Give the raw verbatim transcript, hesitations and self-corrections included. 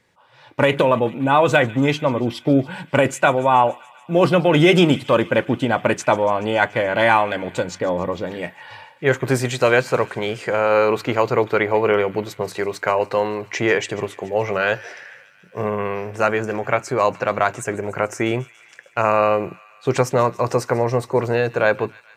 Preto, lebo naozaj v dnešnom Rusku predstavoval, možno bol jediný, ktorý pre Putina predstavoval nejaké reálne mocenské ohrozenie. Jožko, ty si čítal viacero kníh e, ruských autorov, ktorí hovorili o budúcnosti Ruska, o tom, či je ešte v Rusku možné um, zaviesť demokraciu, alebo teda vrátiť sa k demokracii. E, súčasná otázka možno skôr znie, teda je po